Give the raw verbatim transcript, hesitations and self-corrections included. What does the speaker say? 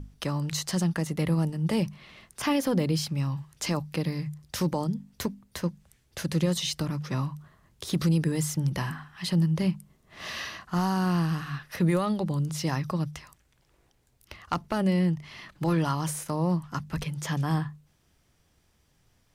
겸 주차장까지 내려갔는데 차에서 내리시며 제 어깨를 두 번 툭툭 두드려 주시더라고요. 기분이 묘했습니다 하셨는데 아, 그 묘한 거 뭔지 알 것 같아요. 아빠는 뭘 나왔어? 아빠 괜찮아?